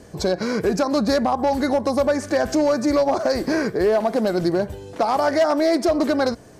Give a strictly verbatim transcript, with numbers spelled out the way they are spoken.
এই চান্দু যে ভাব ভঙ্গি করতেছে ভাই স্ট্যাচু হয়েছিল ভাই, এ আমাকে মেরে দিবে। তার আগে আমি এই চান্দুকে মেরে